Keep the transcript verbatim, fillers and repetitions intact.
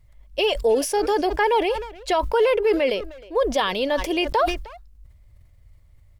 ଏ ଔଷଧ ଦୋକାନରେ ଚକୋଲେଟ୍ ବି ମିଳେ, ମୁଁ ଜାଣି ନଥିଲି ତ!